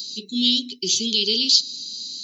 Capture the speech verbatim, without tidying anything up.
Emakumeok ezin garela